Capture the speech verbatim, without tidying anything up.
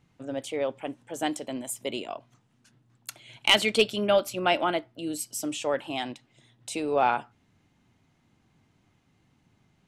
of the material pre presented in this video. As you're taking notes, you might want to use some shorthand to uh,